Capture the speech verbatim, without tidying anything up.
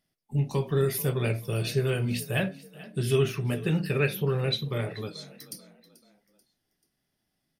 Un cop restablerta la seva amistat, les dues prometen que res tornarà a separar-les.